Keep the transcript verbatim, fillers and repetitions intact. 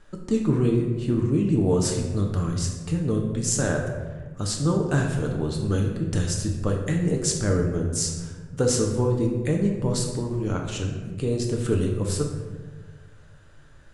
The degree he really was hypnotized cannot be said, as no effort was made to test it by any experiments, thus avoiding any possible reaction against the feeling of surprise.